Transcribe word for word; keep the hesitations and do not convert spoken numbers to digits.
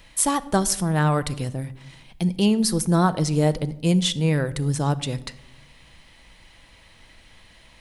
Sat thus for an hour together, and Eames was not as yet an inch nearer to his object.